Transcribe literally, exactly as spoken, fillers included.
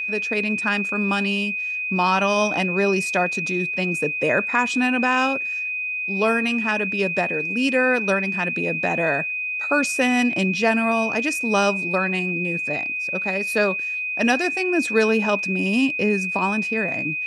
the trading time for money model and really start to do things that they're passionate about, learning how to be a better leader, learning how to be a better person in general. I just love learning new things. Okay. So another thing that's really helped me is volunteering.